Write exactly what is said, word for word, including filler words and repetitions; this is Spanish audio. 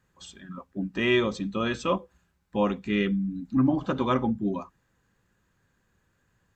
en los punteos y en todo eso, porque mm, no me gusta tocar con púa.